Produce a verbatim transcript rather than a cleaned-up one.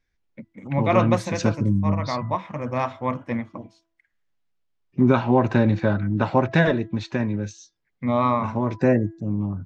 والله مجرد بس ان نفسي انت اسافر تتفرج على المصيف. البحر ده حوار تاني خالص. ده حوار تاني فعلا، ده حوار تالت مش تاني بس. ده اه. حوار تالت والله.